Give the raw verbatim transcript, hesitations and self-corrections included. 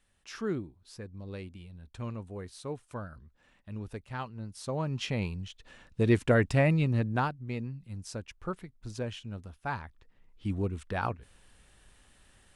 "True," said Milady, in a tone of voice so firm, and with a countenance so unchanged, that if D'Artagnan had not been in such perfect possession of the fact, he would have doubted.